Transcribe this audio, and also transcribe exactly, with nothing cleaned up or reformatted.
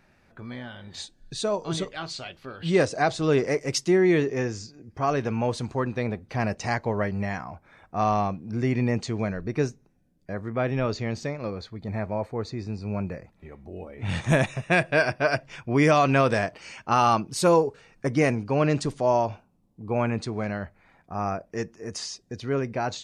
commands so, on so the outside first. Yes, absolutely. E- exterior is probably the most important thing to kind of tackle right now, um, leading into winter, because everybody knows here in Saint Louis, we can have all four seasons in one day. Yeah, boy. We all know that. Um, so, again, going into fall, going into winter, uh, it, it's it's really God's